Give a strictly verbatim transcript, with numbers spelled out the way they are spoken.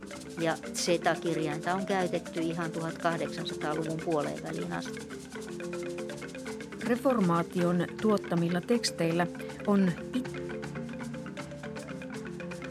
Ja Z-kirjainta on käytetty ihan tuhatkahdeksansataaluvun puoleen väliin asti. Reformaation tuottamilla teksteillä on